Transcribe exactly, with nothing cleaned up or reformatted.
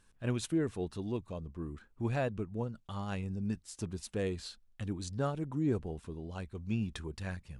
and it was fearful to look on the brute, who had but one eye in the midst of his face, and it was not agreeable for the like of me to attack him.